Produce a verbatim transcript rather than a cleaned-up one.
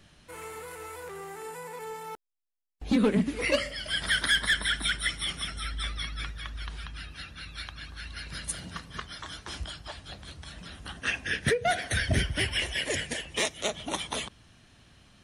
有人